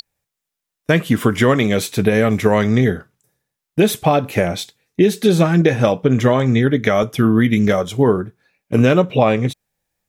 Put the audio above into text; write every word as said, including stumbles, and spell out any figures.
Thank you for joining us today on Drawing Near. This podcast is designed to help in drawing near to God through reading God's Word and then applying it.